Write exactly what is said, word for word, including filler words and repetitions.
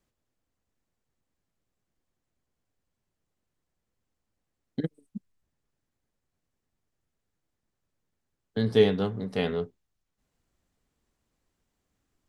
Entendo, entendo.